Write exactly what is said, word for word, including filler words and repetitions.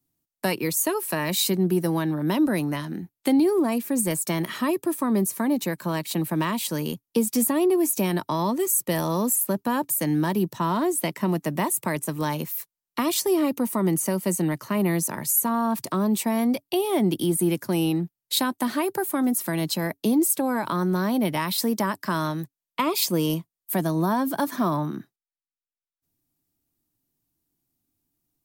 But your sofa shouldn't be the one remembering them. The new life-resistant, high-performance furniture collection from Ashley is designed to withstand all the spills, slip-ups, and muddy paws that come with the best parts of life. Ashley high-performance sofas and recliners are soft, on-trend, and easy to clean. Shop the high-performance furniture in-store or online at ashley dot com. Ashley, for the love of home.